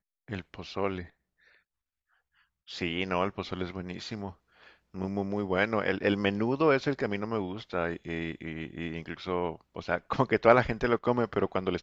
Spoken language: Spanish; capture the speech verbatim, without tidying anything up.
El pozole. Sí, no, el pozole es buenísimo. Muy, muy, muy bueno. El, el menudo es el que a mí no me gusta. Y, y- y incluso, o sea, como que toda la gente lo come, pero cuando les